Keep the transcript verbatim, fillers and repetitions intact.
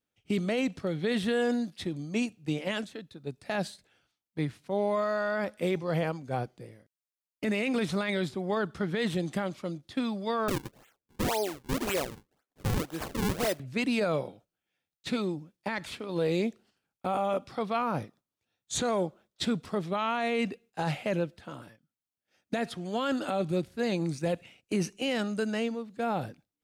He made provision to meet the answer to the test before Abraham got there. In the English language, the word provision comes from two words. Oh, video. We had video to actually uh, provide. So to provide ahead of time. That's one of the things that is in the name of God.